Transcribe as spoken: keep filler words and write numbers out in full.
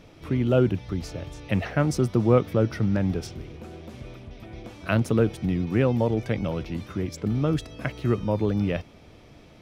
preloaded presets enhances the workflow tremendously. Antelope's new real model technology creates the most accurate modeling yet